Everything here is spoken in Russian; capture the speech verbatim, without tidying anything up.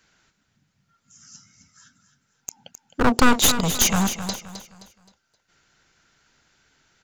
удачный чарт